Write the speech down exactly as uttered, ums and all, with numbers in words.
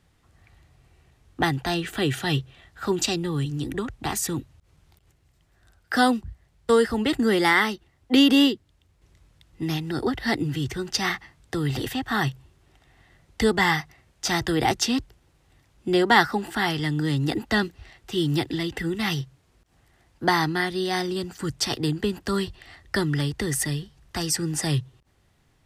Bàn tay phẩy phẩy, không che nổi những đốt đã rụng. Không, tôi không biết người là ai. Đi đi. Nén nỗi uất hận vì thương cha, tôi lễ phép hỏi. Thưa bà, cha tôi đã chết. Nếu bà không phải là người nhẫn tâm thì nhận lấy thứ này. Bà Maria Liên vụt chạy đến bên tôi, cầm lấy tờ giấy, tay run rẩy.